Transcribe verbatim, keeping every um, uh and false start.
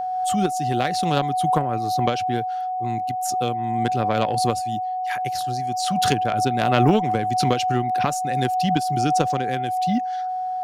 zusätzliche Leistungen damit zukommen. Also zum Beispiel ähm, gibt es ähm, mittlerweile auch sowas wie ja, exklusive Zutritte, also in der analogen Welt, wie zum Beispiel du hast ein N F T, bist ein Besitzer von dem N F T